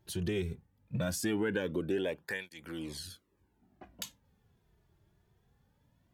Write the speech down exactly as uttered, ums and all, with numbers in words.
Today, na say weather go dey like ten degrees.